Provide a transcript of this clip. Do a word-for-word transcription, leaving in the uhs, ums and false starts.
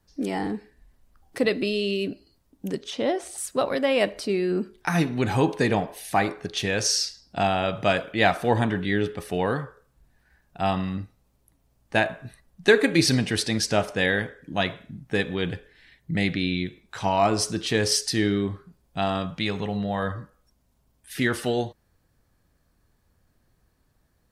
Yeah. Could it be the Chiss? What were they up to? I would hope they don't fight the Chiss. Uh, but yeah, four hundred years before. Um, that there could be some interesting stuff there, like that would maybe cause the Chiss to uh, be a little more fearful.